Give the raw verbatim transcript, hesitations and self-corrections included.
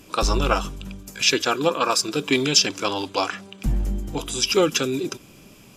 qazanaraq peşəkarlar arasında dünya çempionu olublar. otuz iki ölkənin